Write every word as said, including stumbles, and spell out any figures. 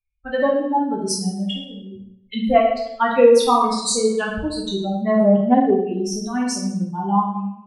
But I don't remember this moment really. In fact, I'd go as far as to say that I'm positive I've never, never really said I something in my life.